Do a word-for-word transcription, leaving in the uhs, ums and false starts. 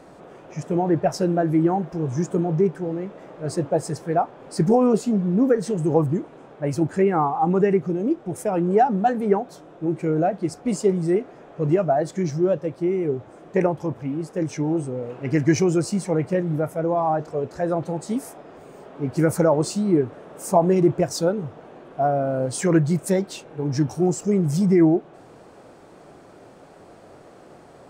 justement des personnes malveillantes pour justement détourner euh, cette cet aspect-là. C'est pour eux aussi une nouvelle source de revenus. Bah, ils ont créé un, un modèle économique pour faire une I A malveillante, donc euh, là qui est spécialisée pour dire bah, est-ce que je veux attaquer euh, telle entreprise, telle chose. Euh, il y a quelque chose aussi sur lequel il va falloir être très attentif et qu'il va falloir aussi euh, former les personnes euh, sur le deepfake. Donc je construis une vidéo